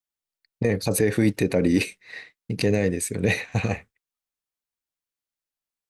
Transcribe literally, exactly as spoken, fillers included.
ね、風吹いてたりいけないですよね。はい。